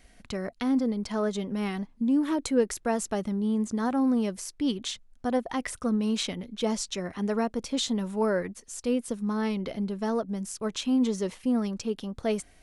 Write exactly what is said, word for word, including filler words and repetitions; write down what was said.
and an intelligent man, knew how to express by the means not only of speech, but of exclamation, gesture, and the repetition of words, states of mind and developments or changes of feeling taking place.